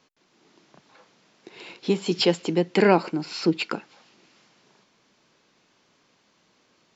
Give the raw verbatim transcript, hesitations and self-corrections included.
я сейчас тебя трахну сучка